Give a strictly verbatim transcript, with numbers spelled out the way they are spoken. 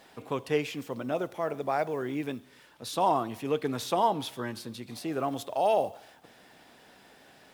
a quotation from another part of the Bible or even a song. If you look in the Psalms, for instance, you can see that almost all